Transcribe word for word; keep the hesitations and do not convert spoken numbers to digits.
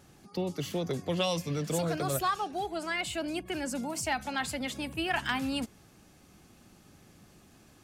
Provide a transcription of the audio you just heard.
Хто ти, що ти? Пожалуйста, не трогайте мене. Слухай, ну слава Богу, знаєш, що ні ти не забувся про наш сьогоднішній ефір, ані